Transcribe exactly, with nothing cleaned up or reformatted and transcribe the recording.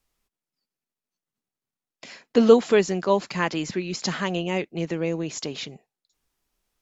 The loafers and golf caddies were used to hanging out near the railway station.